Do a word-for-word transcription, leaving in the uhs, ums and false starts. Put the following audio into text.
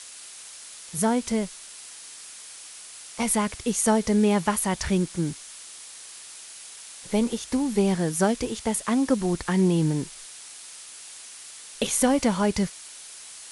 Sollte. Er sagt, ich sollte mehr Wasser trinken. Wenn ich du wäre, sollte ich das Angebot annehmen. Ich sollte heute